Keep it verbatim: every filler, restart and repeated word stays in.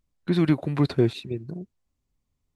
그래서 우리가 공부를 더 열심히 했나?